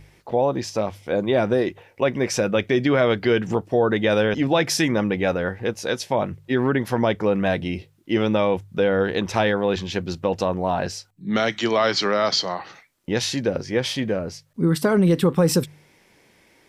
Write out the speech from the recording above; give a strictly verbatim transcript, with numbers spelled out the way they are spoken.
Quality stuff. And yeah, they, like Nick said, like they do have a good rapport together. You like seeing them together. It's it's fun. You're rooting for Michael and Maggie, even though their entire relationship is built on lies. Maggie lies her ass off. Yes, she does. Yes, she does. We were starting to get to a place of